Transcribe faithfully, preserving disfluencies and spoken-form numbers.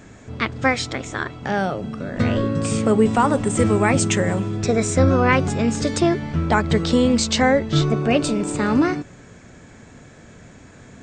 At first I thought, oh great. But we followed the Civil Rights Trail. To the Civil Rights Institute? Doctor King's church? The bridge in Selma?